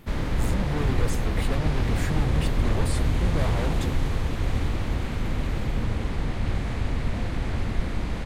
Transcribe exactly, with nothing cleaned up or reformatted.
Sie wurde das beklemmende Gefühl nicht los, überhaupt